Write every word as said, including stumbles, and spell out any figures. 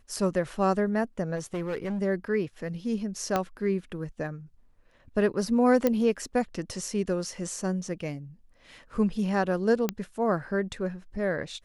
So their father met them as they were in their grief, and he himself grieved with them. But it was more than he expected to see those his sons again, whom he had a little before heard to have perished.